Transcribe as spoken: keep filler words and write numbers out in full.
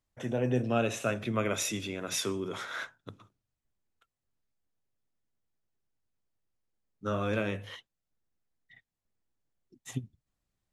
Cattedrale del Mare sta in prima classifica in assoluto. No, veramente. Sì.